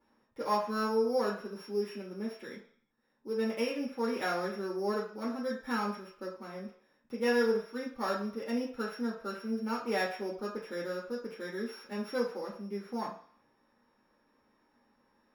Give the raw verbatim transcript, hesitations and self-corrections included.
to offer a reward for the solution of the mystery. Within eight and forty hours, a reward of one hundred pounds was proclaimed, together with a free pardon to any person or persons not the actual perpetrator or perpetrators, and so forth in due form.